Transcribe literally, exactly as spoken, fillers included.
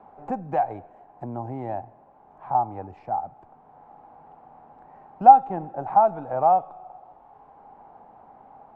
تدعي أنه هي حامية للشعب. لكن الحال بالعراق